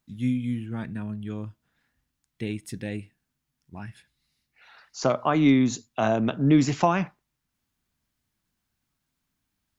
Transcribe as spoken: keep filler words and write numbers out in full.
you use right now in your day-to-day life? So I use um, Newsify.